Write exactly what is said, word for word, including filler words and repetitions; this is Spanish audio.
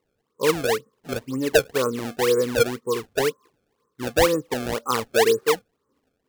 Hombre, ¿las muñecas realmente deben morir por usted? ¿Me puede enseñar a hacer eso?